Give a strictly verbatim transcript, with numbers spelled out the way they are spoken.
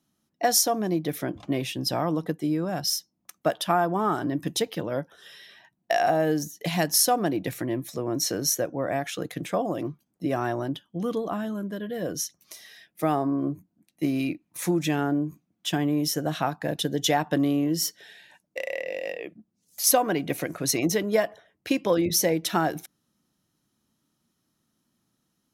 as so many different nations are. Look at the U S. But Taiwan in particular uh, had so many different influences that were actually controlling the island, little island that it is, from the Fujian Chinese to the Hakka to the Japanese, uh, so many different cuisines. And yet people, you say, Thai,